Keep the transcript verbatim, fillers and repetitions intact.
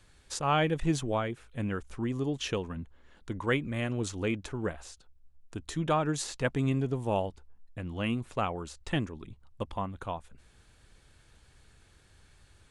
Side of his wife and their three little children, the great man was laid to rest, the two daughters stepping into the vault and laying flowers tenderly upon the coffin.